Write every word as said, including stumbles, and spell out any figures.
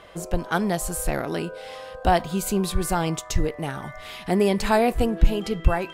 husband unnecessarily, but he seems resigned to it now, and the entire thing painted bright